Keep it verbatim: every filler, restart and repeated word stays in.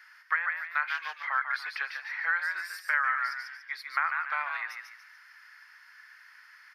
Banff National Park suggests Harris's sparrows use mountain valleys